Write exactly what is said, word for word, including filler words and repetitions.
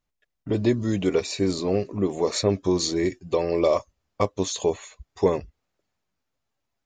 Le début de la saison le voit s'imposer dans la '.